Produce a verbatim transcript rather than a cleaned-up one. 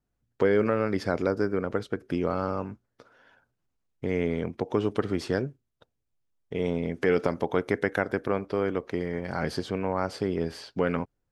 Puede uno analizarlas desde una perspectiva eh, un poco superficial, eh, pero tampoco hay que pecar de pronto de lo que a veces uno hace y es, bueno.